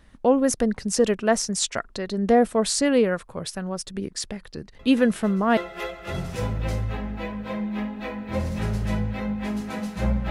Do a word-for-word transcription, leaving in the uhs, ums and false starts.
always been considered less instructed and therefore sillier, of course, than was to be expected, even from my...